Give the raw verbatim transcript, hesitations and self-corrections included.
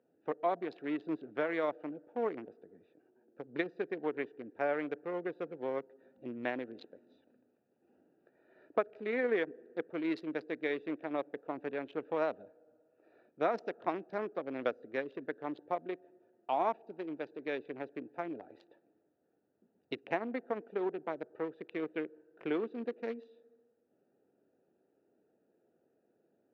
for obvious reasons, very often a poor investigation. Publicity would risk impairing the progress of the work in many respects. But clearly, a police investigation cannot be confidential forever. Thus, the content of an investigation becomes public after the investigation has been finalized. It can be concluded by the prosecutor closing the case,